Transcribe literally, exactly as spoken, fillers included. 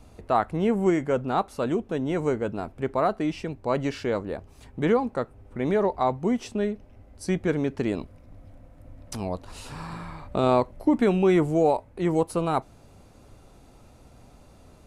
Так, невыгодно, абсолютно невыгодно. Препараты ищем подешевле. Берем, как, к примеру, обычный циперметрин. Вот. Купим мы его, его цена